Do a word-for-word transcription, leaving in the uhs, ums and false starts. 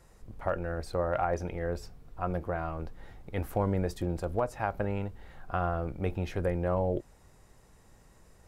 partner, so our eyes and ears on the ground, informing the students of what's happening, um, making sure they know